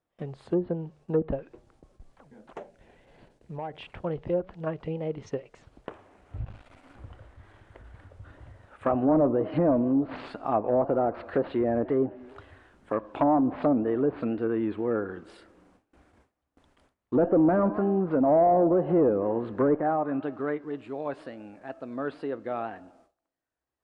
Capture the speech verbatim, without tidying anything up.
and Susan Nuto. Okay. March twenty-fifth, nineteen eighty-six. From one of the hymns of Orthodox Christianity for Palm Sunday, listen to these words. Let the mountains and all the hills break out into great rejoicing at the mercy of God.